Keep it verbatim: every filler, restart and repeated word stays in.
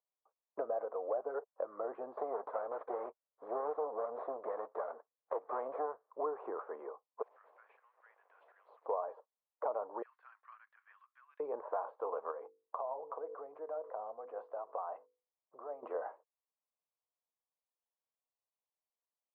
No matter the weather, emergency, or time of day, you're the ones who get it done. At Grainger, we're here for you with professional-grade industrial supplies. Count on real-time product availability and fast delivery. Call, click Grainger dot com, or just stop by. Grainger.